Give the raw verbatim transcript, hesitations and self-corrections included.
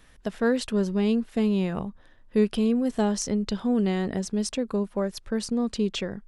The first was Wang Fengyu, who came with us into Honan as Mister Goforth's personal teacher.